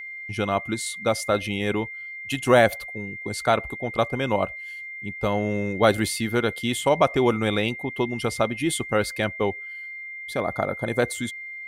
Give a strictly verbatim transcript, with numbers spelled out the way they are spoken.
Indianapolis gastar dinheiro de draft com, com esse cara, porque o contrato é menor. Então, wide receiver aqui, só bater o olho no elenco, todo mundo já sabe disso. Paris Campbell, sei lá, cara, canivete suíço